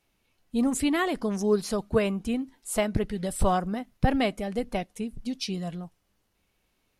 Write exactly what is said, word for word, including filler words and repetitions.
In un finale convulso Quentin, sempre più deforme, permette al detective di ucciderlo.